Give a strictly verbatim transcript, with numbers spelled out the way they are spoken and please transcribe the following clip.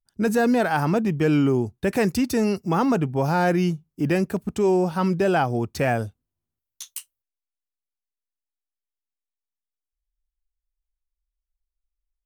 na Jami'ar Ahmadu Bello ta kan titin Muhammadu Buhari idan ka fito Hamdala Hotel.